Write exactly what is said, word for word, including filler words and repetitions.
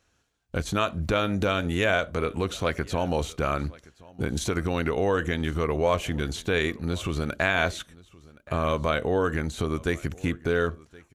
It's not done, done yet, but it looks like it's almost done. Instead of going to Oregon, you go to Washington State, and this was an ask uh, by Oregon so that they could keep their